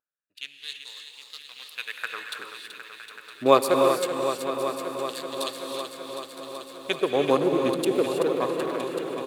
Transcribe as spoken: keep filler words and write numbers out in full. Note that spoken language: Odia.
ମୁଁ ଆଶା କରୁଛି କିନ୍ତୁ ମୋ ମନରୁ ନିଶ୍ଚିତ ଭାବରେ